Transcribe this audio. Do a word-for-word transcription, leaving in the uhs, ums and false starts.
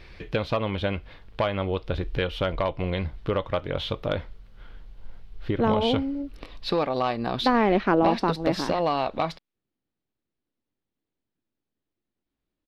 Sitten sanomisen painavuutta sitten jossain kaupungin byrokratiassa tai firmoissa. Suora lainaus. Vastusta salaa, vastusta